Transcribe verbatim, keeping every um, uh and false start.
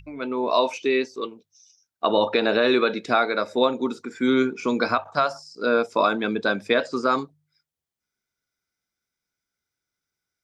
wenn du aufstehst und aber auch generell über die Tage davor ein gutes Gefühl schon gehabt hast, äh, vor allem ja mit deinem Pferd zusammen?